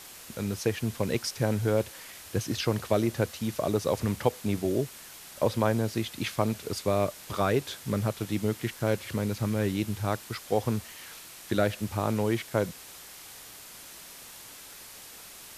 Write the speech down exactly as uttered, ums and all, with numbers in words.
eine Session von extern hört, das ist schon qualitativ alles auf einem Top-Niveau aus meiner Sicht. Ich fand, es war breit, man hatte die Möglichkeit, ich meine, das haben wir jeden Tag besprochen, vielleicht ein paar Neuigkeiten